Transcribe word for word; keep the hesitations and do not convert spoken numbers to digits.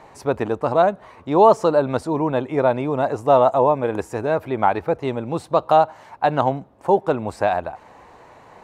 بالنسبة لطهران، يواصل المسؤولون الإيرانيون إصدار أوامر الاستهداف لمعرفتهم المسبقة أنهم فوق المساءلة.